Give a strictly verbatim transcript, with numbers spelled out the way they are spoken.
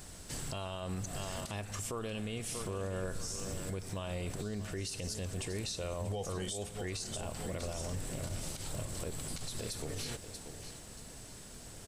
Um, I have preferred enemy for with my rune priest against infantry, so wolf or priest. wolf priest, that, whatever that one. Yeah, I played Space Wolves.